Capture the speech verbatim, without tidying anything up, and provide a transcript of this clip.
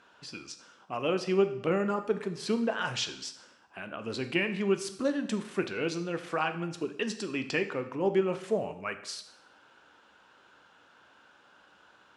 Others he would burn up and consume to ashes, and others again he would split into fritters, and their fragments would instantly take a globular form, like